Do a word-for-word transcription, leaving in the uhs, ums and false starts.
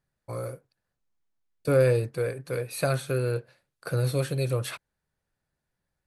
对对对，像是可能说是那种茶。